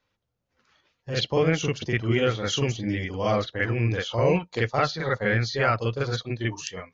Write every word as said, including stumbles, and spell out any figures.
Es poden substituir els resums individuals per un de sol que faci referència a totes les contribucions.